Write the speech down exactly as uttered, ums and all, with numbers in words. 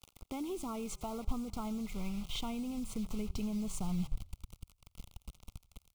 Then his eyes fell upon the diamond ring, shining and scintillating in the sun.